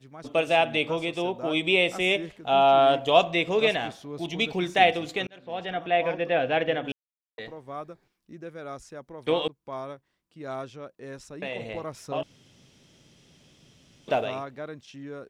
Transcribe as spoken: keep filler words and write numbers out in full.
ऊपर से आप देखोगे तो कोई भी ऐसे जॉब देखोगे ना, कुछ भी खुलता है तो उसके अंदर सौ जन अप्लाई कर देते हैं, हजार जन apply aprovada e deverá ser aprovado para que haja essa incorporação da garantia